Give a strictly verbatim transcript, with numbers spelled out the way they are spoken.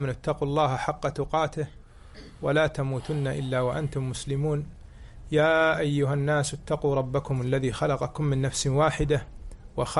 اتقوا الله حق تقاته ولا تموتن إلا وأنتم مسلمون. يا أيها الناس اتقوا ربكم الذي خلقكم من نفس واحدة وخلق